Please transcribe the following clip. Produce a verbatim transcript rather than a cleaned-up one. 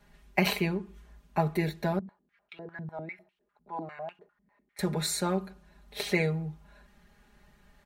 elliw, awdurdod, blynyddoedd, gwlad, tywysog, lliw,